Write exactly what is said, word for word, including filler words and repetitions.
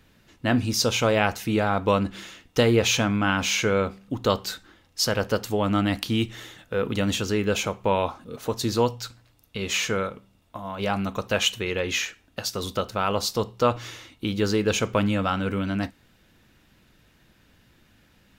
Nem hisz a saját fiában, teljesen más utat szeretett volna neki, ugyanis az édesapa focizott, és a Jánnak a testvére is ezt az utat választotta, így az édesapa nyilván örülne neki.